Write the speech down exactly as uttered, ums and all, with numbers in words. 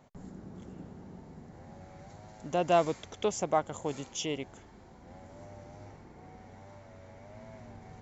да да вот кто собака ходит черик